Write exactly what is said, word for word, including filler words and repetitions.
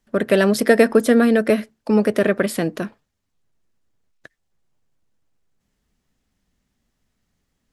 Porque la música que escuchas imagino que es como que te representa.